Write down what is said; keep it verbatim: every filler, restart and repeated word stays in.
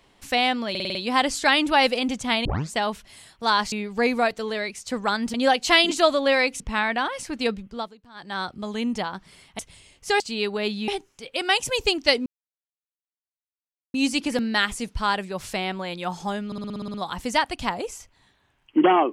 family. You had a strange way of entertaining yourself last. You rewrote the lyrics to Run to, and you like changed all the lyrics Paradise with your lovely partner Melinda. So year where you, it makes me think that music is a massive part of your family and your home life. Is that the case? No,